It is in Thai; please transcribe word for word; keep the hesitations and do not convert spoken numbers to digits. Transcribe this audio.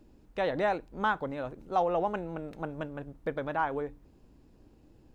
แกอยากได้มากกว่านี้เหรอเราเราว่ามันมันมันมันเป็นไปไม่ได้เว้ย